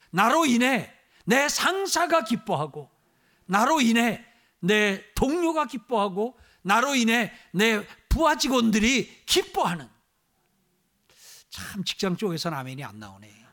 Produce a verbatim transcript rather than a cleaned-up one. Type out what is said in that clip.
나로 인해 내 상사가 기뻐하고, 나로 인해 내 동료가 기뻐하고, 나로 인해 내 부하 직원들이 기뻐하는. 참 직장 쪽에서는 아멘이 안 나오네.